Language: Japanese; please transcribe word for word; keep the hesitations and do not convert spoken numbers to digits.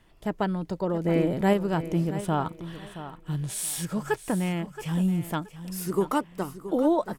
キャパのところでライブがあってんけどさ、あのすごかったね。キャインさんすごかった。お